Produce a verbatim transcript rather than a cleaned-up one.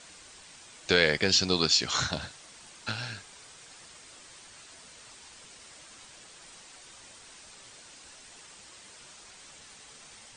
对，更深度的喜欢。